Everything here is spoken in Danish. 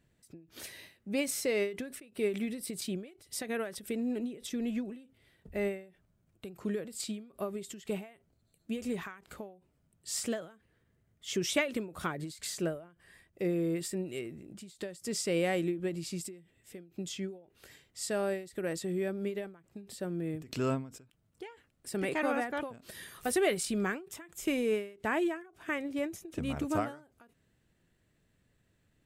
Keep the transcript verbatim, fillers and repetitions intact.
Hvis øh, du ikke fik øh, lyttet til time et, så kan du altså finde den niogtyvende juli, øh, den kulørte time. Og hvis du skal have virkelig hardcore sladder, socialdemokratisk sladder, øh, sådan, øh, de største sager i løbet af de sidste femten til tyve år, så øh, skal du altså høre Middag og Magten, som... Øh, det glæder jeg mig til. Ja, som jeg ikke har været på. Ja. Og så vil jeg sige mange tak til dig, Jakob Heinl Jensen, fordi du var tak. med.